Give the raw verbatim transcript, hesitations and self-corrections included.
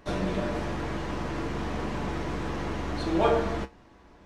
So what